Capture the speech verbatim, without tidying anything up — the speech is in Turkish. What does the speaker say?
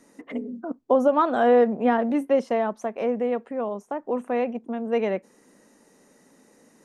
O zaman e, yani biz de şey yapsak, evde yapıyor olsak Urfa'ya gitmemize gerek.